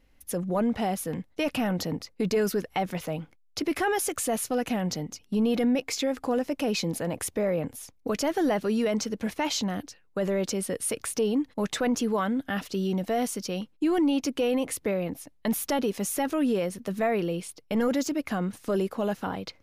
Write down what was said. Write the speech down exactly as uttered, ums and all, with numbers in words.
of one person, the accountant, who deals with everything. To become a successful accountant, you need a mixture of qualifications and experience. Whatever level you enter the profession at, whether it is at sixteen or twenty-one after university, you will need to gain experience and study for several years at the very least in order to become fully qualified.